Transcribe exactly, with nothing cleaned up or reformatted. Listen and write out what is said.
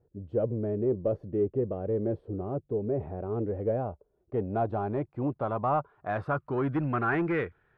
جب میں نے بس ڈے کے بارے میں سنا تو میں حیران رہ گیا کہ نہ جانے کیوں طلباء ایسا کوئی دن منائیں گے۔